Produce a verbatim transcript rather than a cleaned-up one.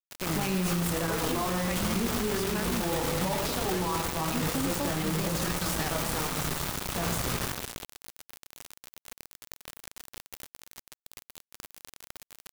claiming that a low nuclear or multiple life like the system in the interest that ourselves.